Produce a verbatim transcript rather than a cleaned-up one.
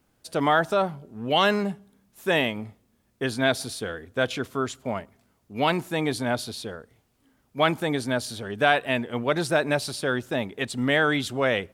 to Martha, one thing is necessary. That's your first point. One thing is necessary. One thing is necessary. That and, and what is that necessary thing? It's Mary's way.